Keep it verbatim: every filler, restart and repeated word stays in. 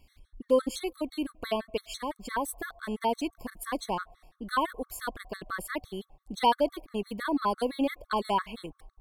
दोनशे कोटी रुपयांपेक्षा जास्त अंदाजित खर्चाच्या गाळ उपसा प्रकल्पासाठी जागतिक निविदा मागविण्यात आल्या आहेत.